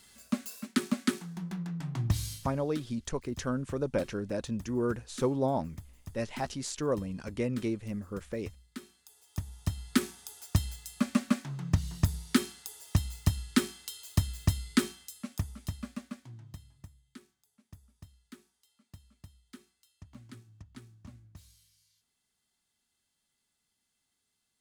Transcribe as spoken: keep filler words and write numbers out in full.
Finally, he took a turn for the better that endured so long that Hattie Sterling again gave him her faith.